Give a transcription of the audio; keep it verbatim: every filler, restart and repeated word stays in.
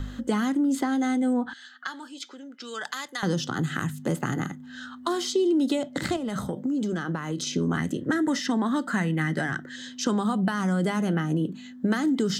در میزنن و اما هیچ کدوم جرئت نداشتن حرف بزنن. آشیل میگه خیلی خوب، میدونم برای چی اومدین، من با شماها کاری ندارم، شماها برادر منین، من دشمن